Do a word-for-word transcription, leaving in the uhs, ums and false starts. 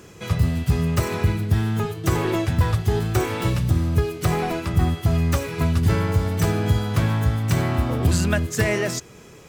Uzmet ceļas